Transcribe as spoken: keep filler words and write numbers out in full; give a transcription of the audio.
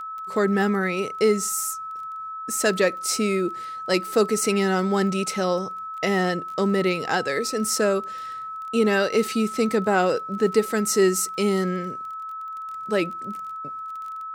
cord memory is subject to like focusing in on one detail and omitting others. And so, you know, if you think about the differences in like